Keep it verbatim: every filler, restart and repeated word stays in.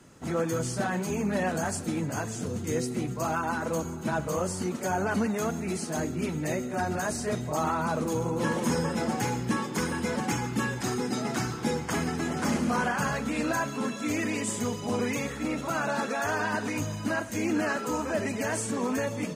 Γιόλιος ανήμερα στην άξο και στην Πάρο, να δώσει καλαμνιώτησα γυναίκα να σε πάρω. Παράγγειλα του κύρι σου που ρίχνει παραγάδι, να έρθει να κουβεντιάσουνε.